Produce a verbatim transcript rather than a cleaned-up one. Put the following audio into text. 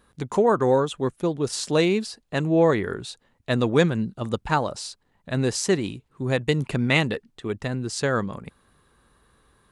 The corridors were filled with slaves and warriors, and the women of the palace, and the city who had been commanded to attend the ceremony.